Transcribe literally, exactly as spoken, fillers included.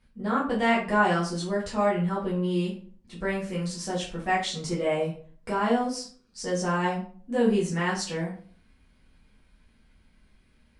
Not but that Giles has worked hard in helping me to bring things to such perfection today. Giles, says I, though he's master.